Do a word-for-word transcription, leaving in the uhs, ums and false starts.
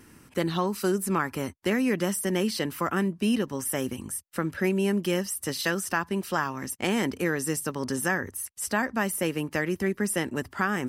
Then Whole Foods Market. They're your destination for unbeatable savings. From premium gifts to show-stopping flowers and irresistible desserts. Start by saving thirty-three percent with Prime